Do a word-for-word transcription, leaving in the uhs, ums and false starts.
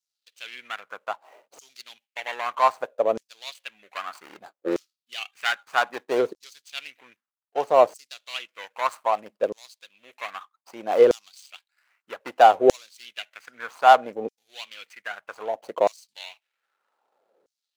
että sä ymmärrät, että sunkin on tavallaan kasvettava niiden lasten mukana siinä. Ja sä, sä, jos, jos et sä niin kun osaa sitä taitoa kasvaa niiden lasten mukana siinä elämässä ja pitää huolen siitä, että se, jos sä niin kun huomioit sitä, että se lapsi kasvaa